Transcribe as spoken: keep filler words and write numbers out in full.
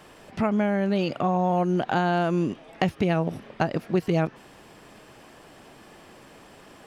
primarily on um, F P L uh, with the